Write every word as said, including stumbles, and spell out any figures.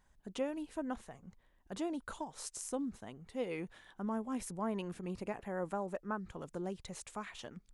A journey for nothing. A journey costs something, too, and my wife's whining for me to get her a velvet mantle of the latest fashion.